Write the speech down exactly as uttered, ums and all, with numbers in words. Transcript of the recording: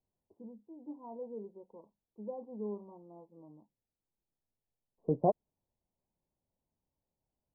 Pürüzsüz bir hale gelecek o. Güzelce yoğurman lazım ama. Şeker